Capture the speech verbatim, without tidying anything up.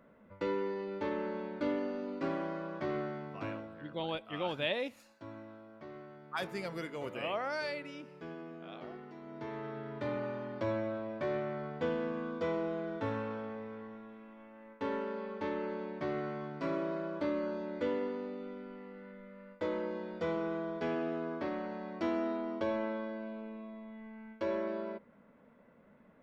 You're going with you're going with A? I think I'm going to go with A. All righty. All right.